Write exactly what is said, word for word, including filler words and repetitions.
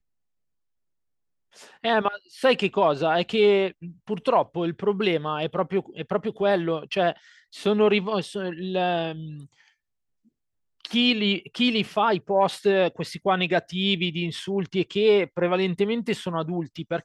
Eh, ma sai che cosa? È che mh, purtroppo il problema è proprio, è proprio quello, cioè sono rivo- so- il, mh, chi li, chi li fa i post, eh, questi qua negativi di insulti e che prevalentemente sono adulti,